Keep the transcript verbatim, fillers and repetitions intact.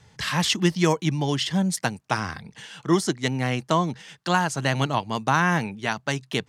touch with your emotions ต่างๆรู้สึกยังไงต้องกล้าแสดงมันออกมาบ้างอย่าไปเก็บ